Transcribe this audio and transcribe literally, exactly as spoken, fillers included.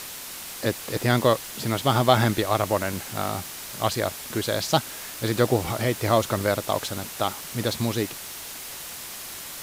että et ihan kun siinä olisi vähän vähempi arvoinen ää, asia kyseessä. Ja sitten joku heitti hauskan vertauksen, että mitäs musiikki